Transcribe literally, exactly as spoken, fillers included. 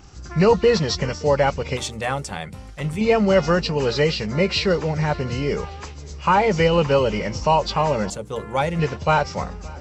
No business can afford application downtime, and VMware Virtualization makes sure it won't happen to you. High availability and fault tolerance are built right into the platform.